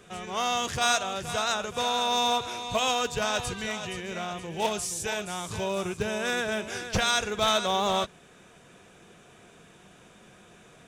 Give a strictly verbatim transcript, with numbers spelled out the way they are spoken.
آخر از ارباب حاجت میگیرم، غصه نخورده کربلا.